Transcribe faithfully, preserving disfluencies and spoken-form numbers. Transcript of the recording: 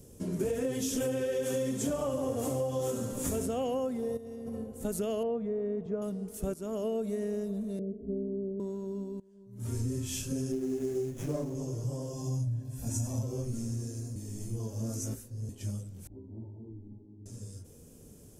به عشق جان فضای فضای جان فضای تو، به عشق جان فضای معظم جان